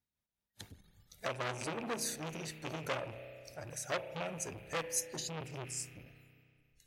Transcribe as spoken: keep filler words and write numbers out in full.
Er war Sohn des Friedrich Bürger, eines Hauptmanns in päpstlichen Diensten.